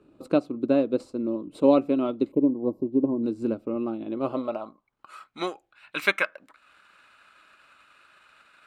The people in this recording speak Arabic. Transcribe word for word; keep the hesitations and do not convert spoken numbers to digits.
بودكاست في البداية بس إنه سوالفي أنا وعبد الكريم نبغى نسجلها وننزلها في الأونلاين، يعني ما همنا مو الفكرة